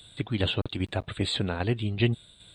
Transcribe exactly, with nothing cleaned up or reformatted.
Seguì la sua attività professionale di ingegnere.